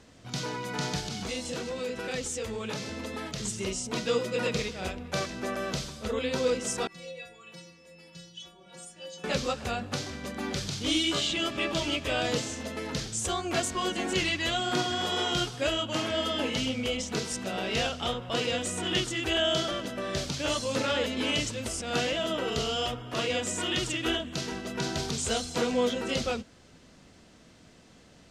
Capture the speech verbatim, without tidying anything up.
Ветер воет, кайся, воля, здесь недолго до греха. Рулевой спокойно воля, шкура скачет, как блоха. И еще припомни, кайсь, сон Господень теребя, кобура и месть людская опоясали тебя. Кобура и месть людская опоясали тебя. Завтра может день погибнуть.